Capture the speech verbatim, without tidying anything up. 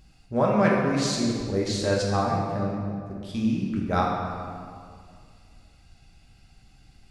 One might at least see a place as high, and the key be God.